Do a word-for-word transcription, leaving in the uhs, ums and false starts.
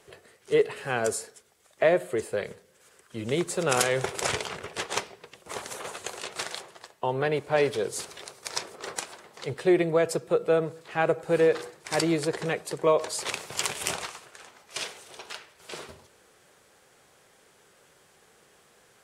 It has everything you need to know on many pages, including where to put them, how to put it, how to use the connector blocks.